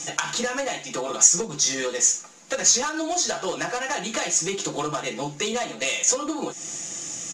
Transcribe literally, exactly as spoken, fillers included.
諦めないっていうところがすごく重要です。ただ市販の模試だとなかなか理解すべきところまで載っていないので、その部分を